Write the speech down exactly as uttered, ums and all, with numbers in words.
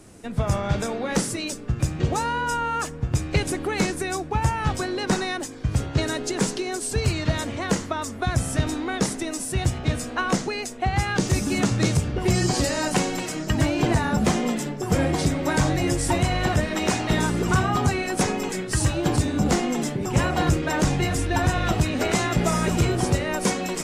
And for the West Sea, wow, it's a crazy world we're living in, and I just can't see that half of us immersed in sin is all we have to give these futures made of virtual insanity. Now always seem to be governed by this love we have for useless